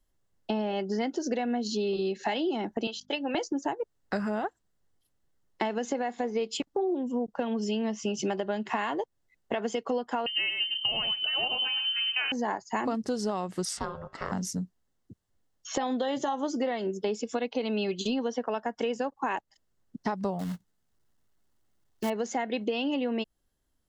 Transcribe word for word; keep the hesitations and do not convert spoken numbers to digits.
é, duzentas gramas de farinha, farinha de trigo mesmo, sabe? Aham. Uhum. Aí você vai fazer tipo um vulcãozinho assim em cima da bancada, pra você colocar o... sabe? Quantos ovos são, no caso? São dois ovos grandes. Daí, se for aquele miudinho, você coloca três ou quatro. Tá bom. Aí você abre bem ali o meio